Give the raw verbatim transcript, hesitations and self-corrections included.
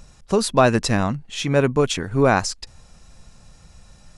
Close by the town, she met a butcher who asked,